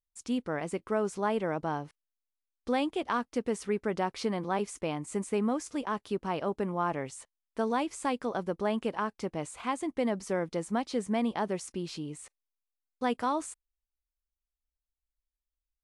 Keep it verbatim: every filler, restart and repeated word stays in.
deeper as it grows lighter above. Blanket octopus reproduction and lifespan. Since they mostly occupy open waters, the life cycle of the blanket octopus hasn't been observed as much as many other species. Like all